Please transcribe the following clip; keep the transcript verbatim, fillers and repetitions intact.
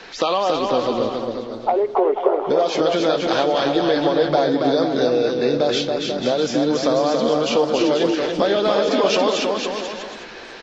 سلام عرض می‌کنم خدمتتون. علیکم السلام. ببخشید من چون هماهنگی مهمانای بعدی بودم به این بخش نرسیدیم. سلام عرض می‌کنم، شما خوشحالیم. من یادم رفت با شما